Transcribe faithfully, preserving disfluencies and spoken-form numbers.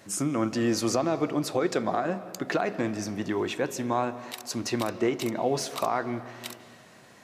Und die Susanna wird uns heute mal begleiten in diesem Video. Ich werde sie mal zum Thema Dating ausfragen.